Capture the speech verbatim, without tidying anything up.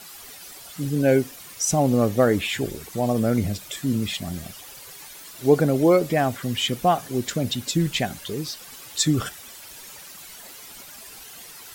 even though some of them are very short. One of them only has two Mishnayot. We're going to work down from Shabbat with twenty-two chapters to